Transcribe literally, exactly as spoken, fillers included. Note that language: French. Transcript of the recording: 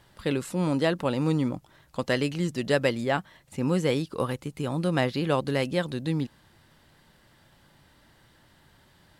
près le Fonds mondial pour les monuments. Quant à l'église de Jabalia, ses mosaïques auraient été endommagées lors de la guerre de deux mille.